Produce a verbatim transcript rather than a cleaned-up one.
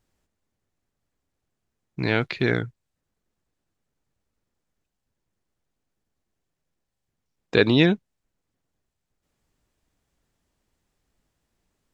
Ja, okay. Der Nil?